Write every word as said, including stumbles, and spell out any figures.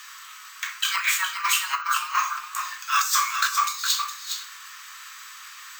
twenty-fourth, twenty-fourth, uh, some, some, some.